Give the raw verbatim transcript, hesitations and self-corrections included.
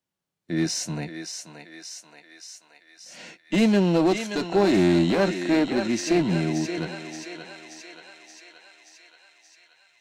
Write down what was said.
весны. Весны, весны, весны, весны. Именно вот Именно в такое яркое предвесеннее утро